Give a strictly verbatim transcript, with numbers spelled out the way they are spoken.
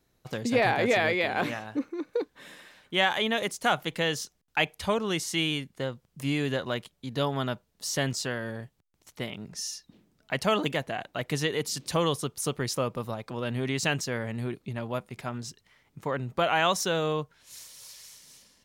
authors. Yeah, yeah, yeah. yeah. Yeah, you know, it's tough because I totally see the view that, like, you don't want to censor things. I totally get that. Like, because it, it's a total slip, slippery slope of, like, well, then who do you censor and who, you know, what becomes important. But I also,